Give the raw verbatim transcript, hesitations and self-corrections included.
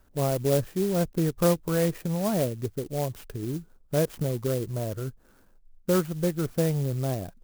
Why, bless you, let the appropriation lag if it wants to. That's no great matter. There's a bigger thing than that.